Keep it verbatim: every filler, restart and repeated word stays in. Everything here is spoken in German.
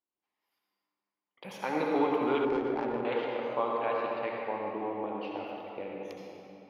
Das Angebot würde durch eine recht erfolgreiche Taekwondo-Mannschaft ergänzt.